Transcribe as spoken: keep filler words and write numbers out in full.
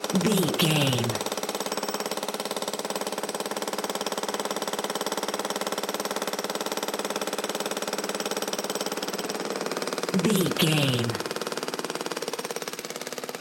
Beat Game. Beat Game.